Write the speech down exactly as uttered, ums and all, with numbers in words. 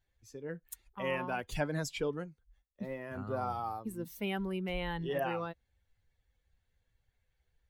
babysitter, and uh, Kevin has children, and oh. um, he's a family man. Yeah. Everyone.